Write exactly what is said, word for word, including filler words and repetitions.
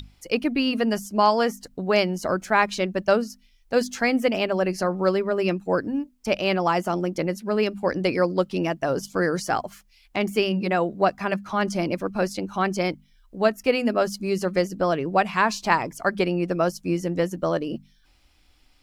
It could be even the smallest wins or traction, but those those trends and analytics are really, really important to analyze on LinkedIn. It's really important that you're looking at those for yourself and seeing, you know, what kind of content, if we're posting content, what's getting the most views or visibility? What hashtags are getting you the most views and visibility?